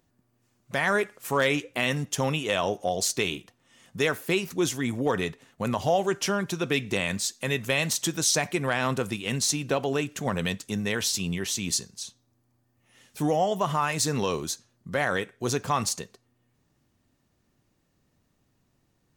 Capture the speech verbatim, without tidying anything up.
Barrett, Frey, and Tony L. all stayed. Their faith was rewarded when the Hall returned to the big dance and advanced to the second round of the N C double A tournament in their senior seasons. Through all the highs and lows, Barrett was a constant.